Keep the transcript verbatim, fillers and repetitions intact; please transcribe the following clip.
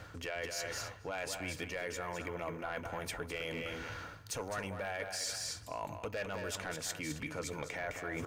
Jags, last week the Jags are only giving up nine points per game to running backs, um, but that number is kind of skewed because of McCaffrey.